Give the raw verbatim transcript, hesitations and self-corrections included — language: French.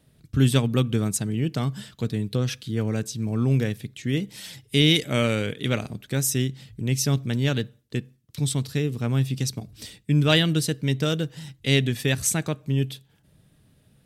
plusieurs blocs de vingt-cinq minutes, hein, quand tu as une tâche qui est relativement longue à effectuer. Et, euh, et voilà, en tout cas, c'est une excellente manière d'être, d'être concentré vraiment efficacement. Une variante de cette méthode est de faire cinquante minutes